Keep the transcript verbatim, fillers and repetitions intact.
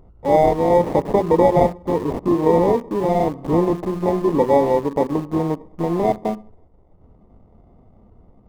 और सबसे बड़ी बात तो इसकी ये है कि यहाँ गेम इक्विपमेंट भी लगाया हुआ है जो पब्लिक गेम इक्विपमेंट नहीं आता